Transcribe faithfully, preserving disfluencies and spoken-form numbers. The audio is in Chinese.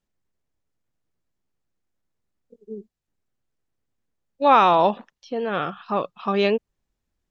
哇哦，天哪，好好严。